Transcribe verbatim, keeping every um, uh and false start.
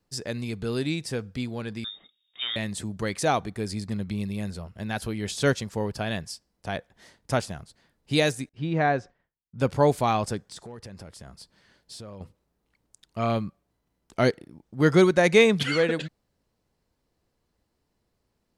and the ability to be one of these ends who breaks out because he's going to be in the end zone. And that's what you're searching for with tight ends, tight touchdowns. He has the he has the profile to score ten touchdowns. So, um, all right, we're good with that game. You ready to